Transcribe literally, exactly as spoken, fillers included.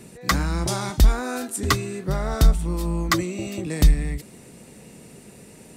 Nabaphansi bavumile.